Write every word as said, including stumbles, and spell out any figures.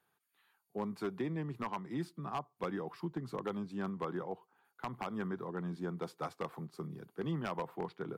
Und äh, den nehme ich noch am ehesten ab, weil die auch Shootings organisieren, weil die auch Kampagnen mitorganisieren, dass das da funktioniert. Wenn ich mir aber vorstelle,